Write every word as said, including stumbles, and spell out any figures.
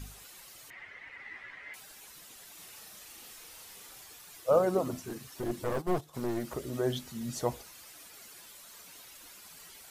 Ah ouais, non, mais c'est c'est- c'est un monstre, mais quand- imagine, ils sortent.